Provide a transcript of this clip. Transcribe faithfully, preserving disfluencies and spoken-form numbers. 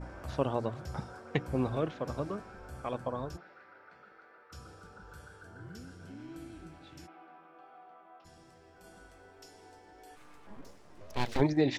فرهضة. نهار فرهضة على فرهضة. الجيمز دي